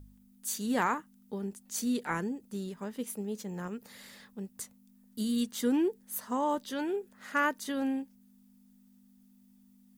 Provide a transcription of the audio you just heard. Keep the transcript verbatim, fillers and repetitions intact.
Chia und Ji-an, die häufigsten Mädchennamen. Und Ijun, Seo-jun, Ha-jun,